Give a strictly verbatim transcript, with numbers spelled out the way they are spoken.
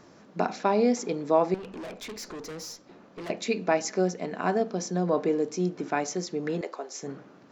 but fires involving electric scooters, electric bicycles and other personal mobility devices remain A concern.